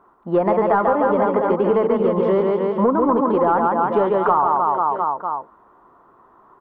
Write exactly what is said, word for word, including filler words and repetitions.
எனது தவறு எனக்கு தெரிகிறது என்று முணுமுணுக்கிறான் ஜெல்கா.